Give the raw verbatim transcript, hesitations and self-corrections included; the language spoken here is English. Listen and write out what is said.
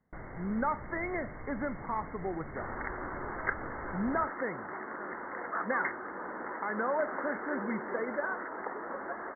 Nothing is impossible with God. Nothing. Now, I know as Christians we say that,